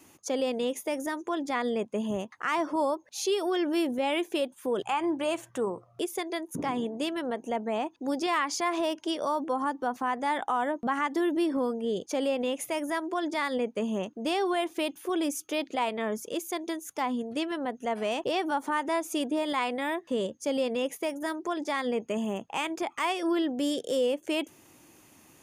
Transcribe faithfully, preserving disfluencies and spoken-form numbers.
चलिए next example जान लेते हैं। I hope she will be very faithful and brave to. इस सेंटेंस का हिंदी में मतलब है मुझे आशा है कि वो बहुत वफादार और बहादुर भी होंगी। चलिए नेक्स्ट एग्जाम्पल जान लेते हैं। दे वर फेथफुल स्ट्रेट लाइनर्स। इस सेंटेंस का हिंदी में मतलब है ये वफादार सीधे लाइनर थे। चलिए नेक्स्ट एग्जाम्पल जान लेते हैं। And I will be a faith